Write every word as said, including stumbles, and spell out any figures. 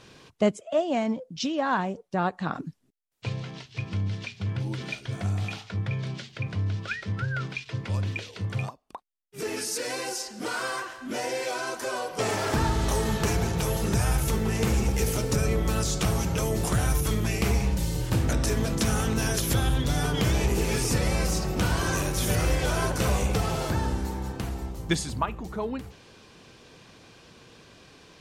That's A N G I dot com. This is my miracle. Oh, baby, don't laugh at me. If I tell you my story, don't cry for me. I did my time, that's fine by me. This is my miracle. This is Michael Cohen.